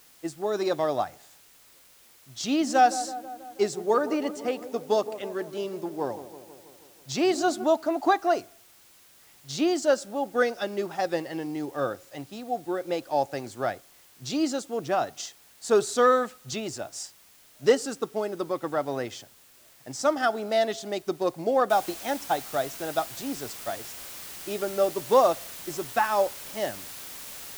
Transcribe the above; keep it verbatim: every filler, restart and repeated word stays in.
is worthy of our life. Jesus is worthy to take the book and redeem the world. Jesus will come quickly. Jesus will bring a new heaven and a new earth, and he will make all things right. Jesus will judge. So serve Jesus. This is the point of the book of Revelation. And somehow we managed to make the book more about the Antichrist than about Jesus Christ, even though the book is about him.